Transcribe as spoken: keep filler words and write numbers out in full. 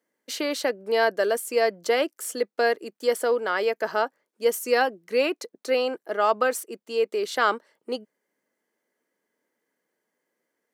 विशेषज्ञदलस्य Jack Slipper इत्यसौ नायकः, यस्य ग्रेट् ट्रेन् राबर्स् इत्येतेषां नि